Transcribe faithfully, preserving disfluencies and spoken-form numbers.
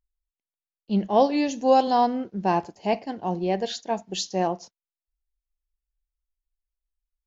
Yn al ús buorlânnen waard it hekken al earder strafbesteld.